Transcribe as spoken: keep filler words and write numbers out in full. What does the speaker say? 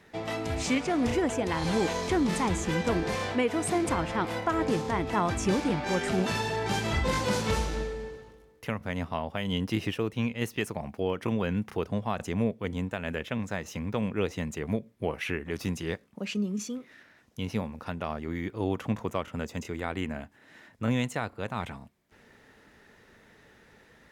时政热线栏目正在行动，每周三早上八点半到九点播出。听众朋友您好，欢迎您继续收听 S B S 广播中文普通话节目为您带来的正在行动热线节目，我是刘俊杰，我是宁欣。宁欣，我们看到由于俄乌冲突造成的全球压力呢，能源价格大涨。